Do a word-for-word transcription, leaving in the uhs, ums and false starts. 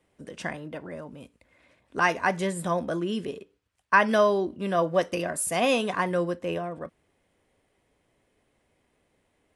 the train derailment. Like, I just don't believe it. I know, you know, what they are saying. I know what they are. Re-